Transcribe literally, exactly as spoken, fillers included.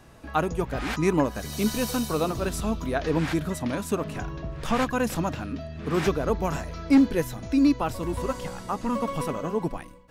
आरोग्यकारी निर्मलकारी impression प्रदान करे सहक्रिया एवं दीर्घ समय सुरक्षा थरकरे समाधान रोजगार बढ़ाए इंप्रेशन तीन पार्श्व सुरक्षा आपणक फसलर रोग पाई।